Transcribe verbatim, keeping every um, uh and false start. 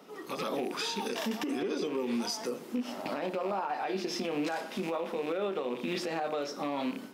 I was like, oh shit, there is a room in this stuff. I ain't gonna lie, I used to see him knock people out for real though. He used to have us um